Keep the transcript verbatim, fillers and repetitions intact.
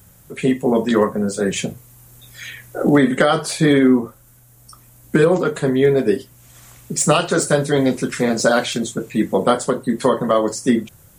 the people of the organization. We've got to build a community. It's not just entering into transactions with people. That's what you're talking about with Steve